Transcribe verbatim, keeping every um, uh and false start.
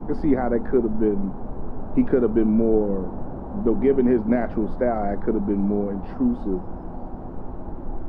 I can see how that could have been, he could have been more, though given his natural style, it could have been more intrusive